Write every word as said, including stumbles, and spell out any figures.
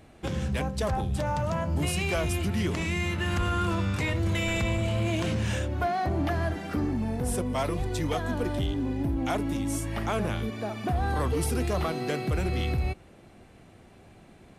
dan Capo Musika Studio. Separuh Jiwaku Pergi, artis Ana, produser rekaman dan penerbit